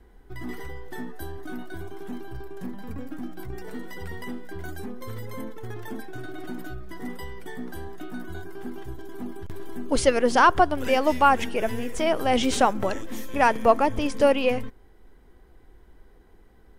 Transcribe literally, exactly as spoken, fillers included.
U severozapadnom dijelu Bačke ravnice leži Sombor, grad bogate istorije,